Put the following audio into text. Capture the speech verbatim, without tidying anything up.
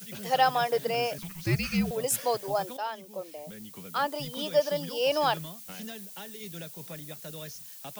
ಈ ತರ ಮಾಡಿದ್ರೆ ಉಳಿಸಬಹುದು ಅಂತ ಅನ್ಕೊಂಡೆ, ಆದ್ರೆ ಈಗ ಅದ್ರಲ್ಲಿ ಏನು ಅರ್ಥ